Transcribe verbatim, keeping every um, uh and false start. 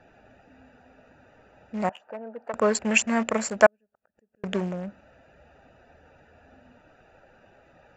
На что-нибудь такое смешное, просто так же, как ты придумал.